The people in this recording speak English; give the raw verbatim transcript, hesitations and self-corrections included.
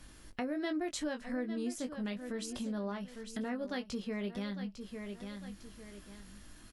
I remember to have heard music when I first came to life, and I would like to hear it again.